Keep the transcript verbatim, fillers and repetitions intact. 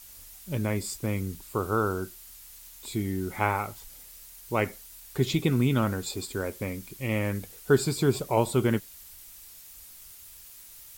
a nice thing for her to have. Like, because she can lean on her sister, I think. And her sister's also going to